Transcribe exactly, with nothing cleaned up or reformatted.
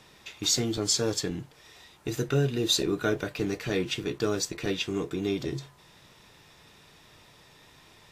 She seems uncertain. If the bird lives, it will go back in the cage. If it dies, the cage will not be needed.